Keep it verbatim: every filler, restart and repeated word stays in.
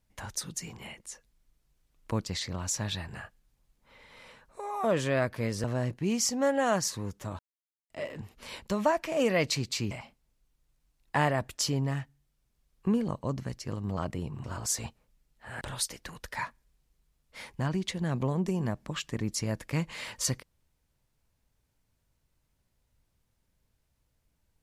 To cudzinec. Potešila sa žena. Ože, aké zlé písmená sú to. E, to v akej rečiči je? Arabčina, milo odvetil mladý Mlalsi. Prostitútka. Nalíčená blondína po štyridsiatke sa